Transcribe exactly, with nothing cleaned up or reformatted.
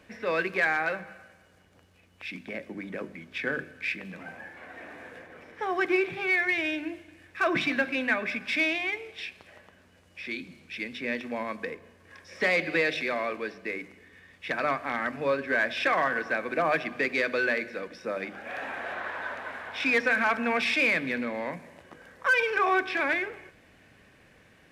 So the gal, she get rid of the church, you know. So I did hearing. How she looking now? She change? She, she ain't change one bit. Said where she always did. She had her armhole dress, short herself, but all she big able legs outside. She doesn't have no shame, you know. I know, child.